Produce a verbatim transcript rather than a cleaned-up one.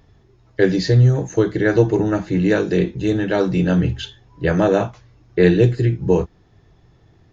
El diseño fue creado por una filial de General Dynamics llamada Electric Boat.